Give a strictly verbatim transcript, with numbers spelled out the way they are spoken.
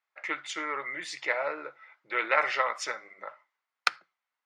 culture musicale de l'Argentine.